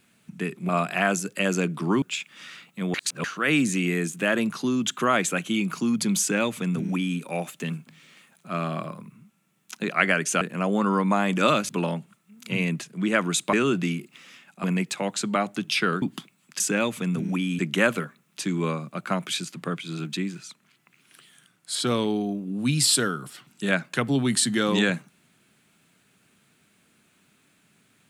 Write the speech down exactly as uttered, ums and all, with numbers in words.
that uh, as as a group. And what's crazy is that includes Christ. Like he includes himself in the we often. Um, I got excited, and I want to remind us belong, and we have responsibility when they talks about the church, self and the we together to uh, accomplish the purposes of Jesus. So we serve. Yeah. A couple of weeks ago. Yeah.